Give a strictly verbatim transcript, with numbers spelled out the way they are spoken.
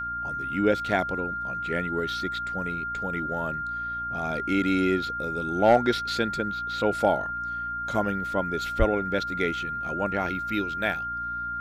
on the U S Capitol on January sixth, twenty twenty-one. Uh, it is uh, the longest sentence so far coming from this federal investigation. I wonder how he feels now